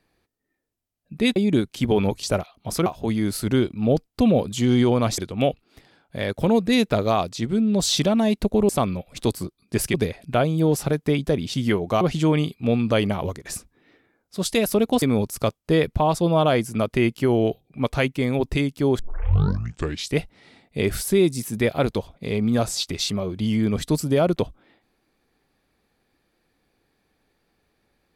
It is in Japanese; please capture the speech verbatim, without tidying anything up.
で、得る規模の大きさら、まあ、それは保有する最も重要なけれども、えー、このデータが自分の知らないところさんの一つですけど、で乱用されていたり、企業が非常に問題なわけです。そして、それこそ システムを使ってパーソナライズな提供、まあ、体験を提供に対して、えー、不誠実であると、えー、見なしてしまう理由の一つであると